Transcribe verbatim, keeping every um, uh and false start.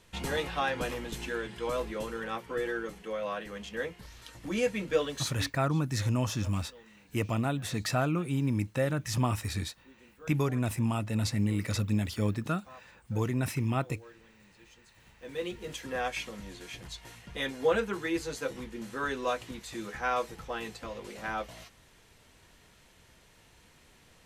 Engineering. Hi, my name is Jared Doyle, the owner and operator of Doyle Audio Engineering. We have been building... Φρεσκάρουμε τις γνώσεις μας. Η επανάληψη εξάλλου είναι η μητέρα της μάθησης. Τι μπορεί να θυμάται ένας ενήλικας από την αρχαιότητα? Μπορεί να θυμάται... And many international musicians. And one of the reasons that we've been very lucky to have the clientele that we have